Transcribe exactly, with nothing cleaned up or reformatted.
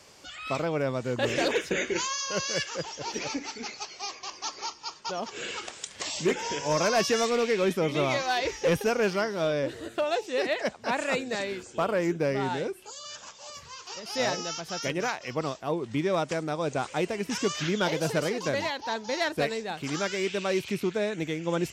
Barregorea ematen du. No. Nik horrela etxemako nuke goizto osoa. Ez zer esan gabe. Hola xe, eh? Parra egin da egin. Parra egin da egin, ez? Ezean da pasatzen. Gainera, eh, bueno, hau bideo batean dago eta aitak ez dizkio klimak eta zer egiten. Bere hartan, bere hartan nahi da. Klimak egiten badizkizute, nik egingo maniz